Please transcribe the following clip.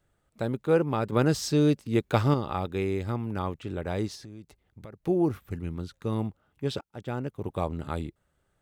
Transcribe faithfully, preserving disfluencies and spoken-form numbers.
تٔمہِ کٔر مادھونَس سۭتۍ 'یہ کہاں آ گئے ہم' ناوٕچہِ لڑایہِ سۭتۍ بھرپوٗر فِلمہِ منٛز کٲم، یۄسہٕ اچانک رُکاونہٕ آیہِ۔